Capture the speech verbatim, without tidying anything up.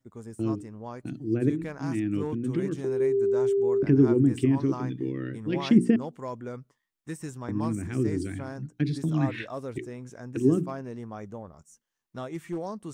because it's not Um, in white. uh, let So you can ask man open Claude the to door for regenerate the dashboard because and the have woman this can't open the online door. in Like she white, said, no problem. This is my in one of the monthly houses sales I have. trend. I just These don't want are to the other have things, and I'd this is love finally my donuts. Now, if you want to